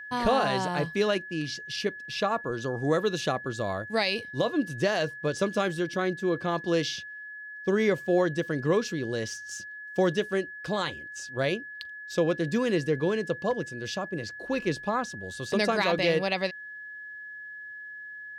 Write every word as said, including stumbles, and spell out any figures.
Because uh, I feel like these shipped shoppers, or whoever the shoppers are, right. love them to death, but sometimes they're trying to accomplish three or four different grocery lists for different clients, right? So what they're doing is they're going into Publix and they're shopping as quick as possible. So sometimes and they're grabbing I'll get whatever. They-